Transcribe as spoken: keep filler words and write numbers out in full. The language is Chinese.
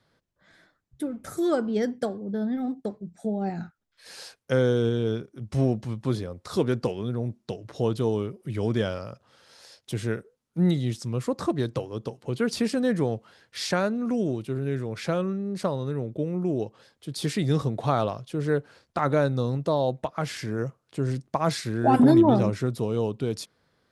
就是特别陡的那种陡坡呀。呃，不不不行，特别陡的那种陡坡就有点，就是你怎么说特别陡的陡坡，就是其实那种山路，就是那种山上的那种公路，就其实已经很快了，就是大概能到八十，就是八十哇，公里每小那种时左右。对，